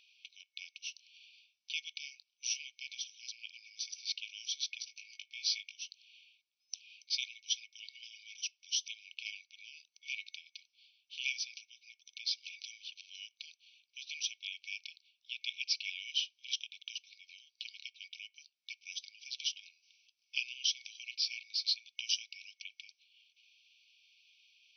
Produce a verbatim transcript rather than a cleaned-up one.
καθημερινότητά τους. Τίποτε ζουν κάτω στο χάσμα ανάμεσα στις κυρώσεις και στην τρομοκοποίησή τους. Ξέρουμε πως ένα πολύ μεγάλο μέρος που στέλνουν και άλλων ποινών δεν εκτίθεται. Χιλιάδες άνθρωποι έχουν αποκτήσει μια αντίστοιχη βιαιότητα πως δεν τους απειλεί κάτι, γιατί έτσι κι αλλιώς βρίσκονται εκτός παιχνιδιού και με κάποιον τρόπο τα πρόστιμα θα σβηστούν. Αν όμως η αντιχώρα της άρνησης είναι τόσο ετερόκλητη,